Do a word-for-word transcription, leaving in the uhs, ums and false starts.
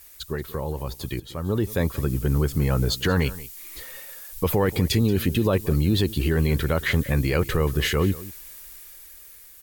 It's great for all of us to do. So I'm really thankful that you've been with me on this journey. Before I continue, if you do like the music you hear in the introduction and the outro of the show, you